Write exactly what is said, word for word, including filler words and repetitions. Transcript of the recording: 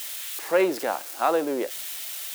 Praise God. Hallelujah.